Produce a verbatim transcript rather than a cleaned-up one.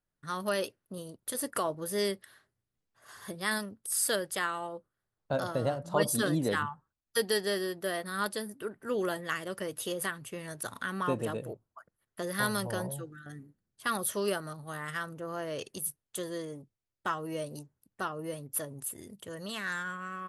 然后会你就是狗不是很像社交，很很呃，像超级 E 会社交，人。对对对对对，然后就是路路人来都可以贴上去那种，啊猫比较不对对对。会，可是它们跟哦，主人，像我出远门回来，它们就会一直就是抱怨一抱怨一阵子，就会喵，